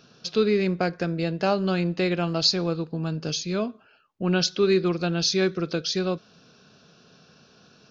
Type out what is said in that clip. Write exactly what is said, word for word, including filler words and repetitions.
L'estudi d'impacte ambiental no integra en la seua documentació un estudi d'ordenació i protecció del